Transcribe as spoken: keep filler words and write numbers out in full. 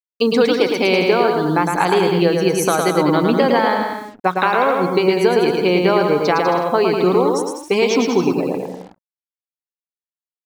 اینطوری که تعدادی مسئله ریاضی ساده به اونا میدادن و قرار بود به ازای تعداد جوابهای درست بهشون پولی بدن.